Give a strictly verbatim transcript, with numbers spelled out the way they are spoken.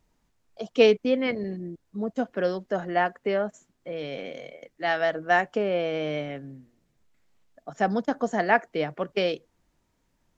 Es que tienen muchos productos lácteos, eh, la verdad que, o sea, muchas cosas lácteas, porque